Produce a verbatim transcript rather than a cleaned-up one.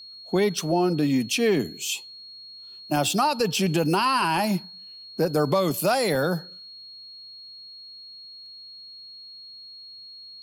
Which one do you choose? Now, it's not that you deny that they're both there.